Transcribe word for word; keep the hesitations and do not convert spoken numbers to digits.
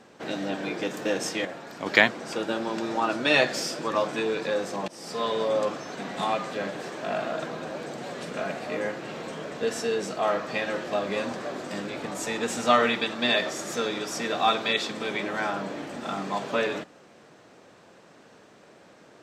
and then we get this here. Okay. So then when we want to mix, what I'll do is I'll solo an object uh, back here. This is our panner plugin, and you can see this has already been mixed, so you'll see the automation moving around. Um, I'll play it.